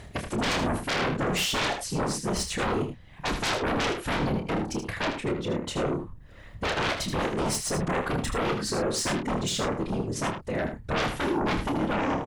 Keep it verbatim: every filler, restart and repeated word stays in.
If we can find those shots use this tree, I thought we might find an empty cartridge or two. There ought to be at least some broken twigs or something to show that he was up there, but I found nothing at all.